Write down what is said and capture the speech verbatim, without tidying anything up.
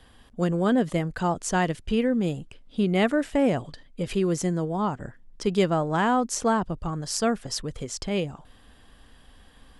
When one of them caught sight of Peter Mink, he never failed, if he was in the water, to give a loud slap upon the surface with his tail.